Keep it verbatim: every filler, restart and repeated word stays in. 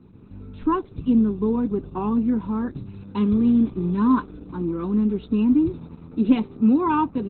Trust in the Lord with all your heart and lean not on your own understanding. Yes, more often